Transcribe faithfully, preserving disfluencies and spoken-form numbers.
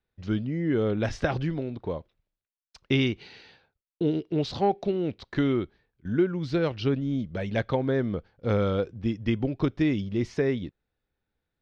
devenu euh, la star du monde, quoi. Et on, on se rend compte que le loser Johnny, bah, il a quand même euh, des, des bons côtés. Il essaye